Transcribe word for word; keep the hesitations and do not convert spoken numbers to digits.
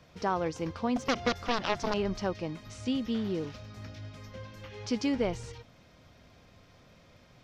dollars in coins for Bitcoin Ultimatum Token, C B U. To do this,